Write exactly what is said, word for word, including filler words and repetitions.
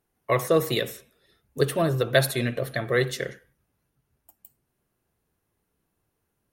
or Celsius? Which one is the best unit of temperature?